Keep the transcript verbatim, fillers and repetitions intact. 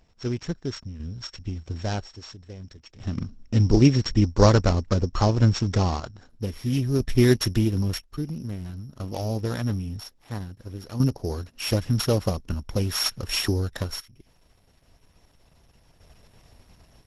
so he took this news to be of the vast disadvantage to him, and believed it to be brought about by the providence of God, that he who appeared to be the most prudent man of all their enemies had, of his own accord, shut himself up in a place of sure custody.